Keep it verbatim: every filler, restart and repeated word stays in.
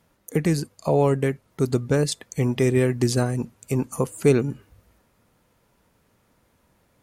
It is awarded to the best interior design in a film.